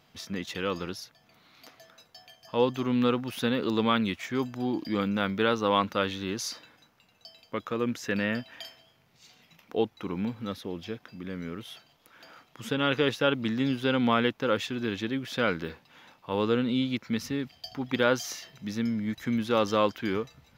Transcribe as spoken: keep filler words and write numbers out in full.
Biz de içeri alırız. Hava durumları bu sene ılıman geçiyor. Bu yönden biraz avantajlıyız. Bakalım seneye ot durumu nasıl olacak bilemiyoruz. Bu sene arkadaşlar bildiğiniz üzere maliyetler aşırı derecede yükseldi. Havaların iyi gitmesi bu biraz bizim yükümüzü azaltıyor.